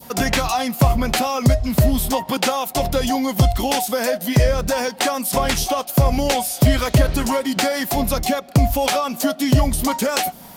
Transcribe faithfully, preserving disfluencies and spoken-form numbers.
Digga, einfach mental, mit dem Fuß noch Bedarf. Doch der Junge wird groß, wer hält wie er, der hält ganz Weinstadt famos. Viererkette ready Dave, unser Captain voran, führt die Jungs mit Herz.